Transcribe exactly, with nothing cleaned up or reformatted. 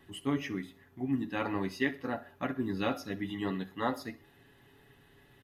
устойчивость гуманитарного сектора Организации Объединенных Наций,